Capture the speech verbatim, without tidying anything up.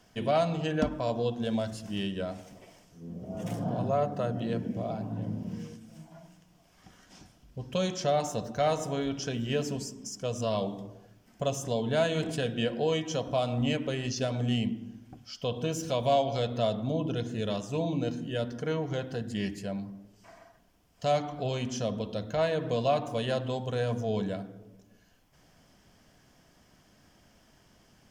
Євангелія Павла Матвія. Хвала Тобі, Пане. У той час, отказуючи, Єсус сказав: «Прославляю Тебе, Ойче, Пан неба і землі, що Ти сховав гэта ад мудрых і разумных і адкрыў гэта дзецям. Так, Ойче, бо такая была Твоя добрая воля.